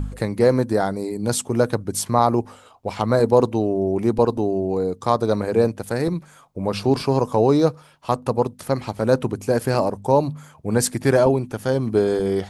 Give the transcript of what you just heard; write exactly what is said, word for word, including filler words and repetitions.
كان جامد يعني، الناس كلها كانت بتسمع له. وحماقي برضو ليه برضو قاعدة جماهيرية انت فاهم، ومشهور شهرة قوية. حتى برضو أنت فاهم حفلاته بتلاقي فيها ارقام، وناس كتيرة قوي انت فاهم